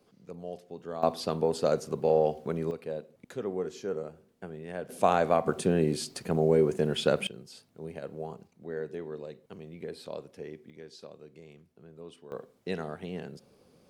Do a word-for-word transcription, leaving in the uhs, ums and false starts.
the multiple drops on both sides of the ball. When you look at coulda, woulda, shoulda, I mean, you had five opportunities to come away with interceptions, and we had one where they were like, I mean, you guys saw the tape, you guys saw the game. I mean, those were in our hands.